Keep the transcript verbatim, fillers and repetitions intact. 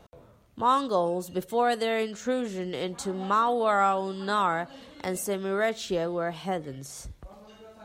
Mongols, before their intrusion into Mawaraunar and Semirechye, were heathens.